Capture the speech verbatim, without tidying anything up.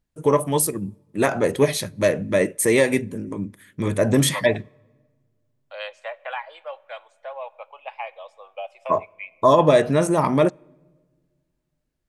الكوره في مصر لا بقت وحشه، بقت, بقت سيئه جدا، ما ما بتقدمش حاجه. آه، ك- كلعيبه وكمستوى وككل حاجه اصلا بقى في فرق اه كبير. آه، بقت نازله عماله